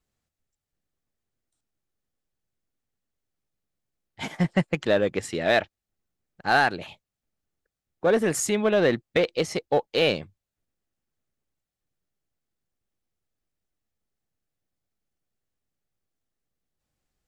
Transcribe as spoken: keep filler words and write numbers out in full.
Claro que sí, a ver, a darle. ¿Cuál es el símbolo del P S O E?